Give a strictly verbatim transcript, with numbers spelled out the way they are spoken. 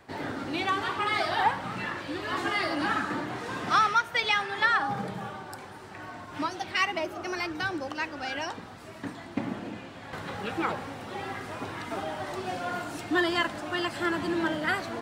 अँ मस्तै ल्याउनु ल मैले त खाएर भ्याइसक्यो मलाई एकदम भोक लागेको भएर मलाई यार पहिला खाना दिनु मलाई लाज